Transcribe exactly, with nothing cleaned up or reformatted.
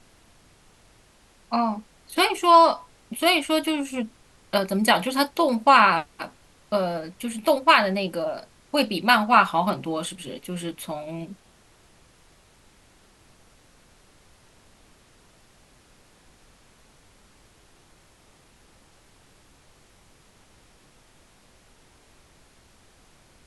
哦，所以说，所以说就是，呃，怎么讲？就是它动画，呃，就是动画的那个会比漫画好很多，是不是？就是从，